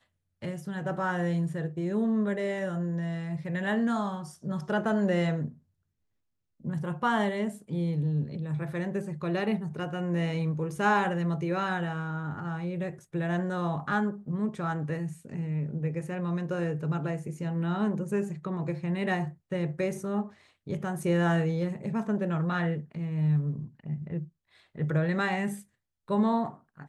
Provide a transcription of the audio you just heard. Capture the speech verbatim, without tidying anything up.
Es una etapa de incertidumbre donde en general nos, nos tratan de, nuestros padres y, l- y los referentes escolares nos tratan de impulsar, de motivar a, a ir explorando an- mucho antes eh, de que sea el momento de tomar la decisión, ¿no? Entonces es como que genera este peso y esta ansiedad y es, es bastante normal. Eh, el, el problema es cómo